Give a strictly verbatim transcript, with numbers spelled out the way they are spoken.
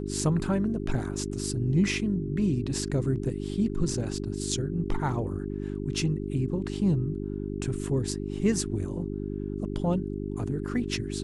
Sometime in the past, the Sanusian bee discovered that he possessed a certain power which enabled him to force his will upon other creatures.